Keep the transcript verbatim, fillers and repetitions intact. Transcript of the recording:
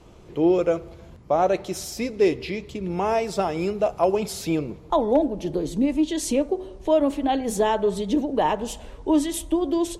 para que se dedique mais ainda ao ensino. Ao longo de dois mil e vinte e cinco, foram finalizados e divulgados os estudos